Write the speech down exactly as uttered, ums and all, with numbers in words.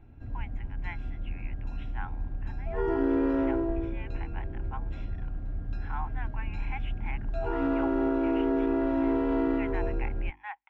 会整个在视觉阅读上可能要重新想一些排版的方式了。好，那关于 hashtag 我来用这件事情是最大的改变，那